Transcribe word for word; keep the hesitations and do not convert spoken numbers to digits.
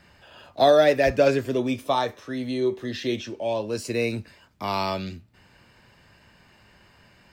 All right, that does it for the week five preview. Appreciate you all listening. Um...